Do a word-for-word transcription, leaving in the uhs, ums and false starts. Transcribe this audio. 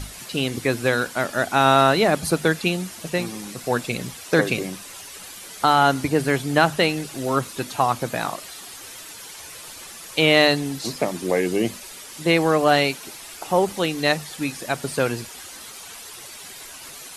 thirteen because they're uh yeah episode thirteen I think mm. or fourteen thirteen, thirteen. Um, because there's nothing worth to talk about. And that sounds lazy. They were like, hopefully next week's episode is